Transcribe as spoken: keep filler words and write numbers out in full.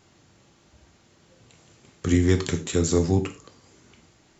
привет как тебя зовут